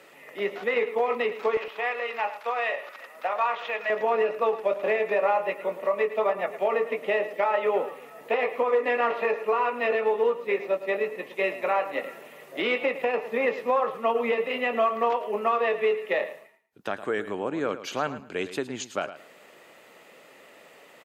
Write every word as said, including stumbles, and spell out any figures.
i svih onih koji žele i nastoje da vaše nevolje zloupotrebe rade kompromitovanja politike skaju tekovine naše slavne revolucije i socijalističke izgradnje. Idite svi složno, ujedinjeno no, u nove bitke. Tako je govorio član predsjedništva